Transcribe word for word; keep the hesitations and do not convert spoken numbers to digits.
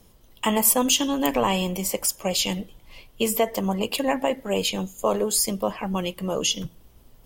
An assumption underlying this expression is that the molecular vibration follows simple harmonic motion.